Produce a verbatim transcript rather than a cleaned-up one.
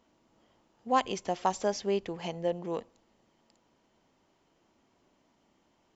what is the fastest way to Hendon Road